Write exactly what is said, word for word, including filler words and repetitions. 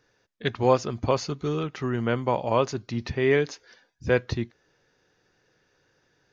It was impossible to remember all the details that he